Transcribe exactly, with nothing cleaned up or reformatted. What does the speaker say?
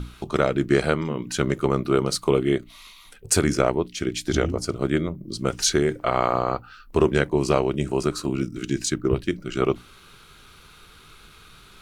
Pokrády během, protože my komentujeme s kolegy celý závod, čili dvacet čtyři hodin, jsme tři a podobně jako v závodních vozech jsou vždy tři piloti, takže